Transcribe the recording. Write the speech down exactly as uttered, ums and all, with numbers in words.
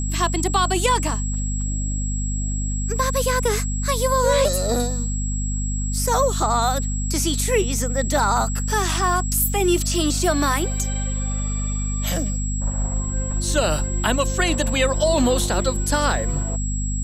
happened to Baba Yaga? Baba Yaga, are you all right? Uh, so hard to see trees in the dark. Perhaps then you've changed your mind? Sir, I'm afraid that we are almost out of time.